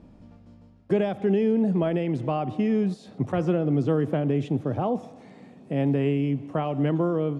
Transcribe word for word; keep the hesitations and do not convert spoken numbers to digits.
Good afternoon. My name is Bob Hughes. I'm president of the Missouri Foundation for Health and a proud member of